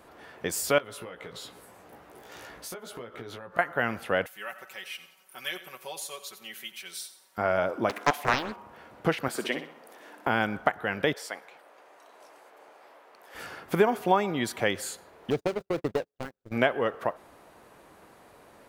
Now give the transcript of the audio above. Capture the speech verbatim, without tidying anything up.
is service workers. Service workers are a background thread for your application, and they open up all sorts of new features, uh, like offline, push messaging, and background data sync. For the offline use case, your service worker gets back to network pro